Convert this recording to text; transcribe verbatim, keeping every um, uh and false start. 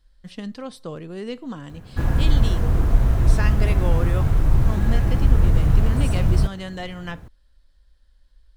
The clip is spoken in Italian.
centro storico dei Decumani, e lì San Gregorio, un mercatino vivente, non è che hai bisogno di andare in una